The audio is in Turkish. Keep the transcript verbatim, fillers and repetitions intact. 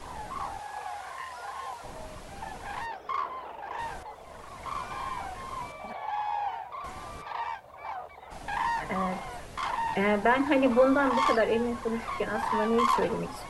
Evet. Ee, ben hani bundan bu kadar emin konuşurken aslında neyi söylemek istiyorum?